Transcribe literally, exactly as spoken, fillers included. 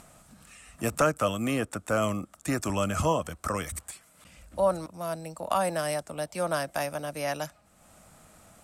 Ja taitaa olla niin, että tämä on tietynlainen haaveprojekti. On. Mä oon niin kuin aina ajatellut, että jonain päivänä vielä